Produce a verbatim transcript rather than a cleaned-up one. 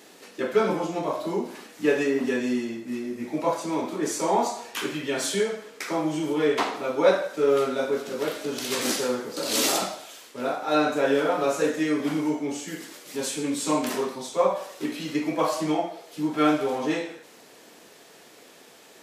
Il y a plein de rangements partout, il y a, des, il y a des, des, des compartiments dans tous les sens, et puis bien sûr, quand vous ouvrez la boîte, euh, la boîte, la boîte, je vais mettre comme ça, voilà, voilà, à l'intérieur, bah, ça a été de nouveau conçu, bien sûr une sangle pour le transport, et puis des compartiments qui vous permettent de ranger